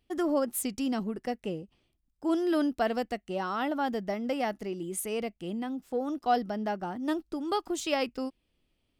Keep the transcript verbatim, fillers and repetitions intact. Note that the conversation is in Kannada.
ಕಳ್ದುಹೋದ್ ಸಿಟಿನ ಹುಡ್ಕಕ್ಕೆ ಕುನ್-ಲುನ್ ಪರ್ವತಕ್ಕೆ ಆಳವಾದ ದಂಡಯಾತ್ರೆಲಿ ಸೇರಕ್ಕೆ ನಂಗ್ ಫೋನ್ ಕಾಲ್ ಬಂದಾಗ ನಂಗ್ ತುಂಬಾ ಖುಷಿ ಆಯ್ತು.